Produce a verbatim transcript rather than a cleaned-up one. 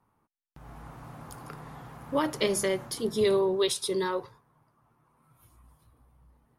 What is it you wish to know?